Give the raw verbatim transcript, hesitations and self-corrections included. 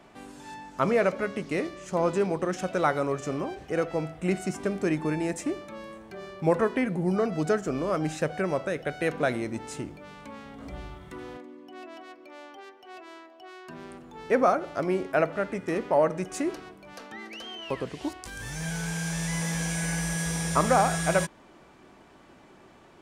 আমি অ্যাডাপ্টারটিকে সহজে মোটরের সাথে লাগানোর জন্য এরকম ক্লিপ সিস্টেম তৈরি করে নিয়েছি। মোটরটির ঘূর্ণন বোঝার জন্য আমি শ্যাফটের মাথায় একটা টেপ লাগিয়ে দিচ্ছি। এবার আমি অ্যাডাপ্টারটিতে পাওয়ার দিচ্ছি। কতটুকু আমরা